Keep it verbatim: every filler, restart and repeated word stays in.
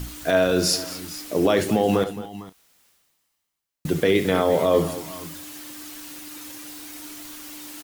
as a life moment debate now of